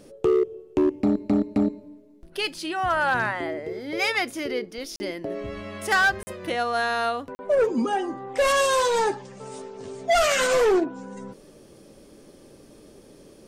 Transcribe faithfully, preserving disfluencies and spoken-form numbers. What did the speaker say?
Get your limited edition Tom's pillow. Oh my god! Wow!